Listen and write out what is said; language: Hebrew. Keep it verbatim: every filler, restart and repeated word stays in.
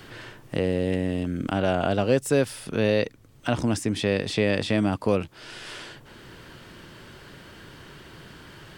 על, ה, על הרצף, ואנחנו מנסים ש, ש, שיהיה מהכל.